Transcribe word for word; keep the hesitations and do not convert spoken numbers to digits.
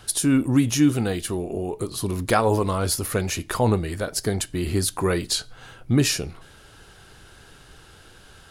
to rejuvenate or, or sort of galvanise the French economy. That's going to be his great mission.